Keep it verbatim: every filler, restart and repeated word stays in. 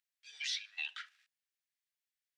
Uusimog.